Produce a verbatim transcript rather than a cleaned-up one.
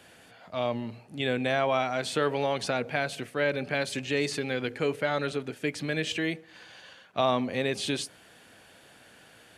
Um, you know, now I, I serve alongside Pastor Fred and Pastor Jason. They're the co-founders of the Fix Ministry. Um, and it's just